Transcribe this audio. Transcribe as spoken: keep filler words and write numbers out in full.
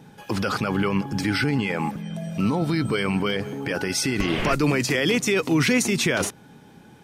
Вдохновлен движением. Новый бэ эм вэ пятой серии. Подумайте о лете уже сейчас.